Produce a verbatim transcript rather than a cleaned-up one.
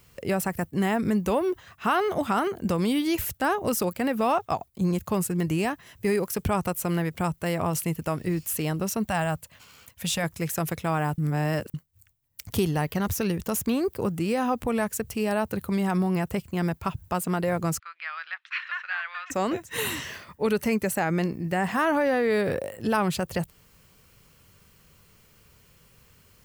jag har sagt att nej, men de, han och han, de är ju gifta och så kan det vara. Ja, inget konstigt med det. Vi har ju också pratat som när vi pratade i avsnittet om utseende och sånt där, att försökt liksom förklara att killar kan absolut ha smink och det har Polly accepterat, och det kommer ju här många teckningar med pappa som hade ögonskugga och läppstift och sådär och sånt. Och då tänkte jag så här, men det här har jag ju launchat rätt